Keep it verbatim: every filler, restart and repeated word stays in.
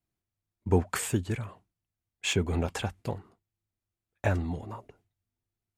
Bok fyra, tjugohundratretton. En månad.